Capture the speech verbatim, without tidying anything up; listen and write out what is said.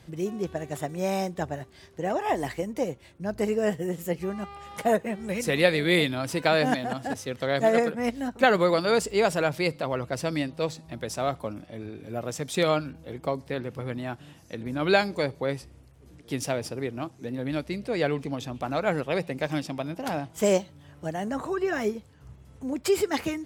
brindis para casamientos, para pero ahora la gente, no te digo de desayuno, cada vez menos. Sería divino, sí, cada vez menos, es cierto, cada vez, cada menos, vez menos. Claro, porque cuando ibas a las fiestas o a los casamientos, empezabas con el, la recepción, el cóctel, después venía el vino blanco, después, quién sabe servir, ¿no? Venía el vino tinto y al último el champán. Ahora al revés, te encajan el champán de entrada. Sí, bueno, en Don Julio hay muchísima gente